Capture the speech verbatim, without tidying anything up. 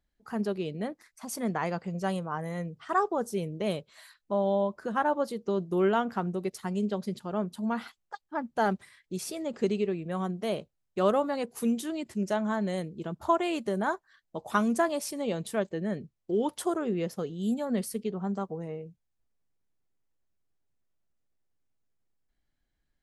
한 적이 있는 사실은 나이가 굉장히 많은 할아버지인데 어, 그 할아버지도 놀란 감독의 장인 정신처럼 정말 한 땀 한 땀 이 씬을 그리기로 유명한데 여러 명의 군중이 등장하는 이런 퍼레이드나 뭐 광장의 씬을 연출할 때는 오 초를 위해서 이 년을 쓰기도 한다고 해.